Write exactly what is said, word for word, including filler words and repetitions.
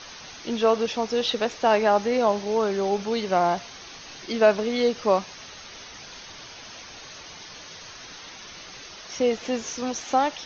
une genre de chanteuse, je sais pas si t'as regardé, en gros le robot il va il va vriller quoi. C'est saison cinq.